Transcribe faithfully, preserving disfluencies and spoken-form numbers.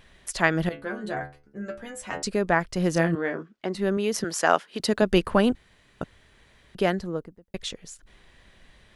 This time it had grown dark, and the prince had to go back to his own room, and to amuse himself he took up a quaint book and began to look at the pictures.